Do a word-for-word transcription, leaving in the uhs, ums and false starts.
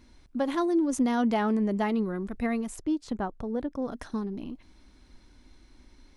But Helen was now down in the dining room preparing a speech about political economy.